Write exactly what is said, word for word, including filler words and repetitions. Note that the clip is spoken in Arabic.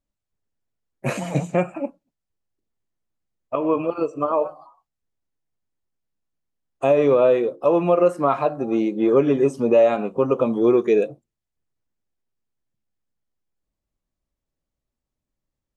اول مره اسمعه. ايوه ايوه، اول مره اسمع حد بي... بيقول لي الاسم ده، يعني كله كان بيقوله كده.